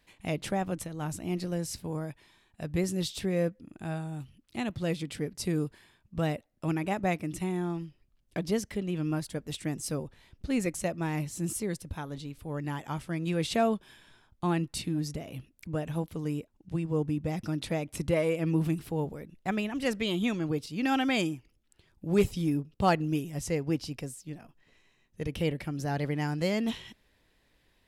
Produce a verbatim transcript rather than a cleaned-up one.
I had traveled to Los Angeles for a business trip uh, and a pleasure trip too. But when I got back in town, I just couldn't even muster up the strength. So please accept my sincerest apology for not offering you a show on Tuesday. But hopefully we will be back on track today and moving forward. I mean, I'm just being human with you. You know what I mean? With you. Pardon me. I said with you because, you know, the Decatur comes out every now and then.